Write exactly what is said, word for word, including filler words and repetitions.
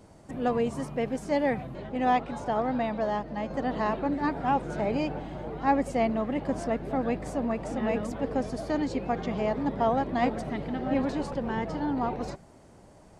Louise's babysitter, you know, I can still remember that night that it happened. I, I'll tell you, I would say nobody could sleep for weeks and weeks and weeks, because as soon as you put your head in the pillow at night, you were just imagining what was